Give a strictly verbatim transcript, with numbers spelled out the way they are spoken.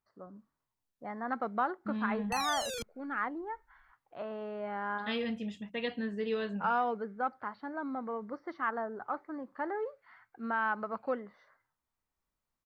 اصلا. يعني انا ببلك امم. فعايزاها تكون عالية. اه. ايوه، انتي مش محتاجة تنزلي وزنك. آه، بالظبط، عشان لما ببصش على ال- اصلا الكالوري ما ما باكلش.